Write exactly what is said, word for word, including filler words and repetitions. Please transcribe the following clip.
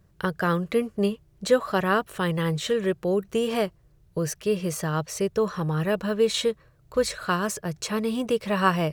Accountant ने जो खराब फाइनेंशियल रिपोर्ट दी है, उसके हिसाब से तो हमारा भविष्य कुछ खास अच्छा नहीं दिख रहा है।